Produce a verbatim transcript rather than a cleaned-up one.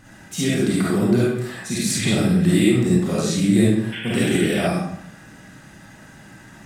Tiere die Gründe, sich zwischen einem Leben in Brasilien und der D D R